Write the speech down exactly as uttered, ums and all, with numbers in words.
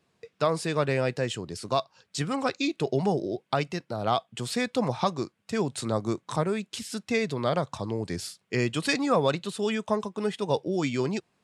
男性が恋愛対象ですが、自分がいいと思う相手なら女性ともハグ、手をつなぐ、軽いキス程度なら可能です。えー女性には割とそういう感覚の人が多いように